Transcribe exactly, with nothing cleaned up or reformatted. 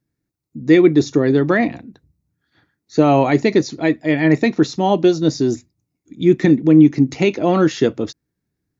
they would destroy their brand. So I think it's, I, and I think for small businesses, you can, when you can take ownership of